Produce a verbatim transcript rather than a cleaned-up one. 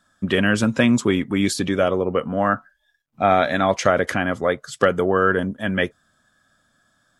dinners and things. We we used to do that a little bit more. Uh, and I'll try to kind of like spread the word and, and make